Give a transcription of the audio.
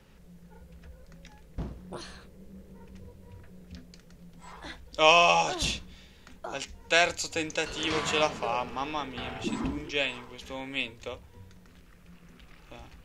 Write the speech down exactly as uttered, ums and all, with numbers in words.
Oh, al terzo tentativo ce la fa. Mamma mia, mi sento un genio in questo momento.